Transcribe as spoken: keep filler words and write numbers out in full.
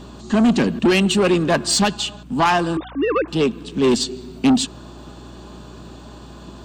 committed to ensuring that such violence takes place in